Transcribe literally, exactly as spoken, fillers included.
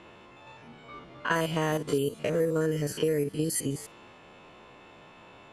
I had the everyone has Gary Busey's